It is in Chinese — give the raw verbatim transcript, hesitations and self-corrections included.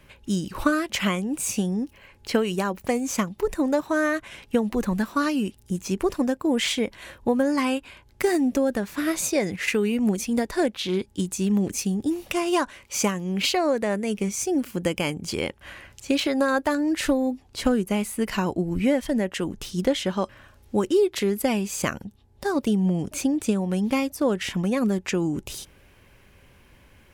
以花传情，秋雨要分享不同的花，用不同的花语以及不同的故事，我们来更多的发现属于母亲的特质，以及母亲应该要享受的那个幸福的感觉。其实呢，当初秋雨在思考五月份的主题的时候，我一直在想，到底母亲节我们应该做什么样的主题？